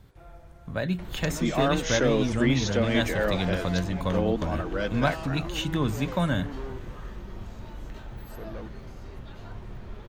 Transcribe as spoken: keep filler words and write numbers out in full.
ولی کسی دلش برای ایران ایرانی نسوخت دیگه بخواد از این کارو بکنه. اون وقت دیگه کی دزدی کنه؟